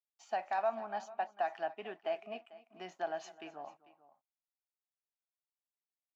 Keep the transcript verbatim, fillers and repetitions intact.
s'acaba amb un espectacle pirotècnic des de l'espigó.